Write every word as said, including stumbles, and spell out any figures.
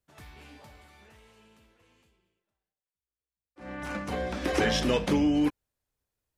There's not to